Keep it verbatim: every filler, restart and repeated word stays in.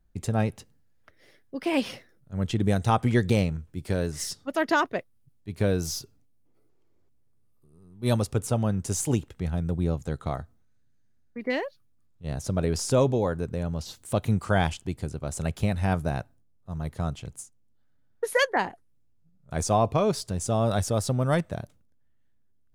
tonight. Okay. I want you to be on top of your game because... What's our topic? Because we almost put someone to sleep behind the wheel of their car. We did? Yeah, somebody was so bored that they almost fucking crashed because of us, and I can't have that on my conscience. Who said that? I saw a post. I saw I saw someone write that.